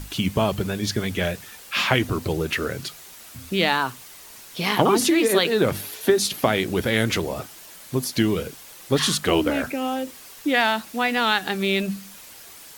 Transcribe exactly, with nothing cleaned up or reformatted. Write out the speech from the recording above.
keep up, and then he's going to get hyper belligerent. Yeah. Yeah. I want to see like in a fist fight with Angela. Let's do it. Let's just go oh there. Oh my God. Yeah. Why not? I mean,